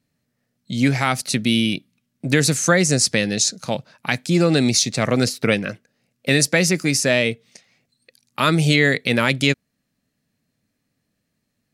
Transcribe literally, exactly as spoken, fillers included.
you have to be, there's a phrase in Spanish called aquí donde mis chicharrones truenan. And it's basically say, I'm here and I give